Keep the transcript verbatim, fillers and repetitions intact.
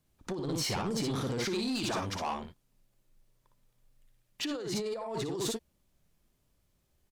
不能强行和他睡一张床。这些要求虽